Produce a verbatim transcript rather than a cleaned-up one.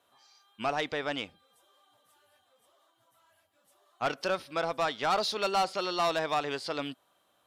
मलाई पई वञे। हर तरफ़ मरहबा या रसूल अल्लाह सल्लल्लाहु अलैहि वसल्लम